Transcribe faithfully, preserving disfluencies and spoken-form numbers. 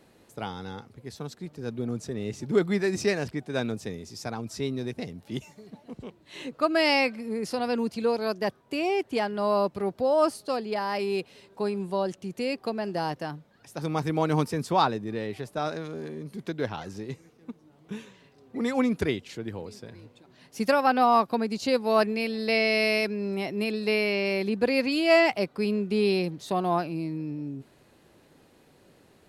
strana, perché sono scritte da due nonsenesi, due guide di Siena scritte da nonsenesi. Sarà un segno dei tempi? Come sono venuti loro da te? Ti hanno proposto? Li hai coinvolti te? Com'è andata? È stato un matrimonio consensuale, direi, c'è stato in tutti e due i casi. Un, un intreccio di cose. Si trovano, come dicevo, nelle, nelle librerie e quindi sono in